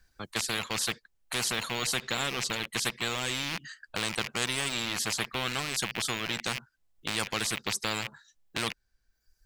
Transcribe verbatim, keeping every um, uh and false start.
que se dejó sec- que se dejó secar, o sea, que se quedó ahí a la intemperie y se secó, ¿no? Y se puso durita y ya parece tostada. Lo